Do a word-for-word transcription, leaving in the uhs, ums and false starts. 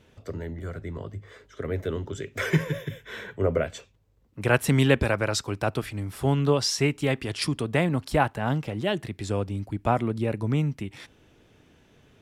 nel migliore dei modi, sicuramente non così. Un abbraccio. Grazie mille per aver ascoltato fino in fondo. Se ti è piaciuto, dai un'occhiata anche agli altri episodi in cui parlo di argomenti